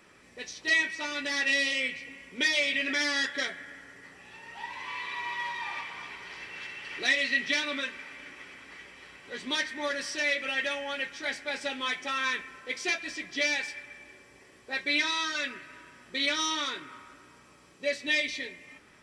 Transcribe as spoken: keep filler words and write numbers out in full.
that stamps on that age, made in America. Ladies and gentlemen, there's much more to say, but I don't want to trespass on my time, except to suggest that beyond, beyond this nation,